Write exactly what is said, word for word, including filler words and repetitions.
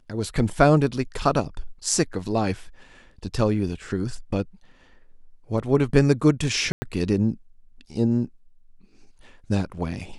I was confoundedly cut up, sick of life, to tell you the truth, but what would have been the good to shirk it in, in that way?